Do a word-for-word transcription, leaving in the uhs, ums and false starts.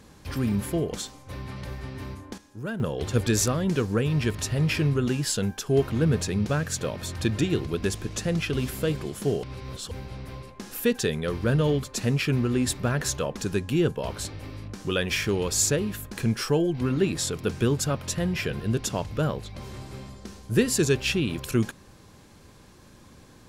Dreamforce. Renault have designed a range of tension release and torque limiting backstops to deal with this potentially fatal force. Fitting a Renault tension release backstop to the gearbox will ensure safe, controlled release of the built-up tension in the top belt. This is achieved through